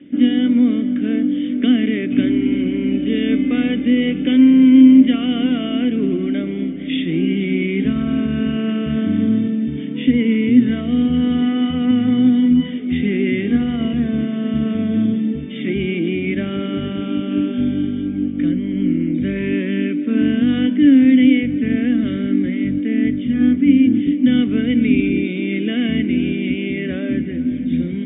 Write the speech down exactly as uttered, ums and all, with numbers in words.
मुख कर कंज पद कंजारुणम श्री राम श्री राम श्री राम श्री राम कंदर्प गणित अमित छवि नवनी